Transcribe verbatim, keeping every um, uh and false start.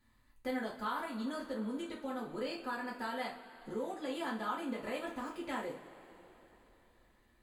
தன்னோட காரை இன்னொருத்தர் முந்திட்டு போன ஒரே காரணத்தால ரோட்லயே அந்த ஆளை இந்த டிரைவர் தாக்கிட்டாரு.